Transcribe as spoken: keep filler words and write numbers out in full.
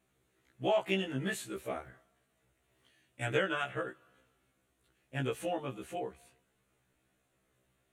walking in the midst of the fire, and they're not hurt. And the form of the fourth